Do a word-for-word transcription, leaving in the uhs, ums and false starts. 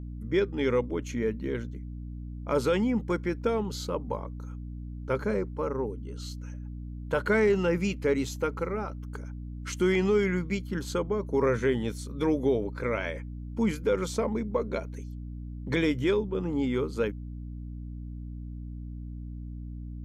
в бедной рабочей одежде, а за ним по пятам собака, такая породистая, такая на вид аристократка, что иной любитель собак, уроженец другого края, пусть даже самый богатый, глядел бы на нее завидно.